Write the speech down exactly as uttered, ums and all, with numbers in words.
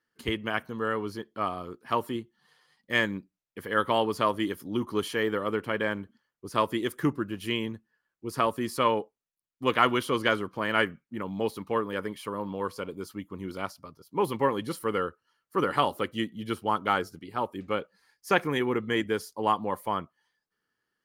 Cade McNamara was uh, healthy, and if Eric All was healthy, if Luke Lachey, their other tight end, was healthy, if Cooper DeJean was healthy. So, look, I wish those guys were playing. I, you know, most importantly, I think Sharon Moore said it this week when he was asked about this. Most importantly, just for their for their health. Like, you, you just want guys to be healthy. But secondly, it would have made this a lot more fun.